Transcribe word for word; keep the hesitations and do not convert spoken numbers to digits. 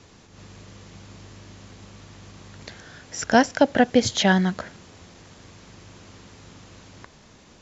сказка про песчанок